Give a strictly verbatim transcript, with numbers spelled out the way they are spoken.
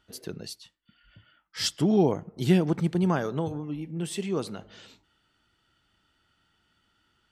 ответственность. Что? Я вот не понимаю. Ну, ну серьезно.